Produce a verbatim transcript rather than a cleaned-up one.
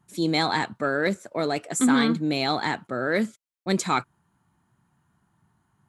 female at birth or like assigned mm-hmm. male at birth when talking